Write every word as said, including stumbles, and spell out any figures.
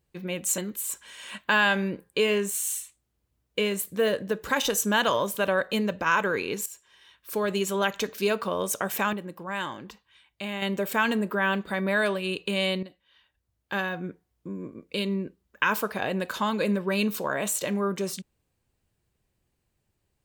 we've made since, um, is is the the precious metals that are in the batteries for these electric vehicles are found in the ground, and they're found in the ground primarily in um, in Africa, in the Congo, in the rainforest, and we're just